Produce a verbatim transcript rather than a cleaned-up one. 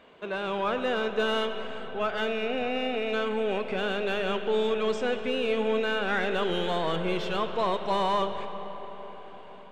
ولدا وأنه كان يقول سفيهنا على الله شططا